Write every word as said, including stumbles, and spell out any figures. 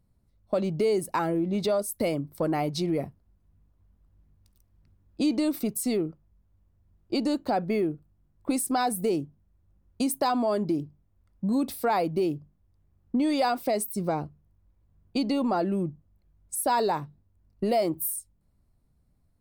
holidays and religious term for Nigeria. Eid-el-Fitr, Eid-el-Kabir, Christmas Day, Easter Monday, Good Friday, New Yam Festival, Eid-el-Maulud, Salah, Lent.